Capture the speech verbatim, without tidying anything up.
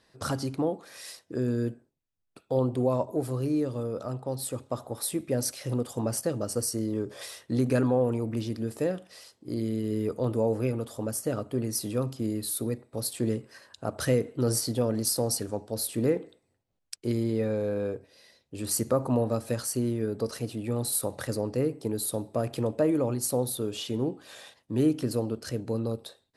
Pratiquement, euh, on doit ouvrir euh, un compte sur Parcoursup et inscrire notre master. Bah, ça, c'est euh, légalement, on est obligé de le faire. Et on doit ouvrir notre master à tous les étudiants qui souhaitent postuler. Après, nos étudiants en licence, ils vont postuler. Et euh, je sais pas comment on va faire si euh, d'autres étudiants se sont présentés, qui ne sont pas, qui n'ont pas eu leur licence euh, chez nous, mais qu'ils ont de très bonnes notes.